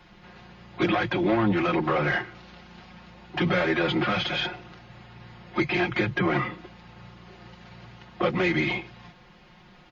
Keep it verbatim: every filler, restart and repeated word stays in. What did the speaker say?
We'd like to warn your little brother. Too bad he doesn't trust us. We can't get to him. But maybe...